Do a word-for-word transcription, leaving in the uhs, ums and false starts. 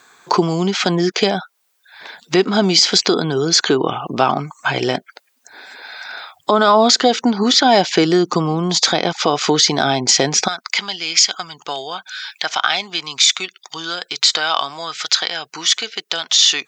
Kommune for Nidkær. Hvem har misforstået noget, skriver Vagn Heiland. Under overskriften Husejer fældede kommunens træer for at få sin egen sandstrand, kan man læse om en borger, der for egen vindings skyld rydder et større område for træer og buske ved Dons Sø.